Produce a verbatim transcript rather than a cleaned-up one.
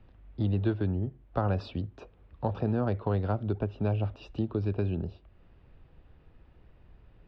Il est devenu, par la suite, entraîneur et chorégraphe de patinage artistique aux États-Unis.